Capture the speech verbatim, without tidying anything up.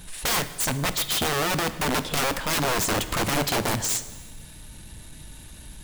facts of which she ordered they became cognizant preventing this.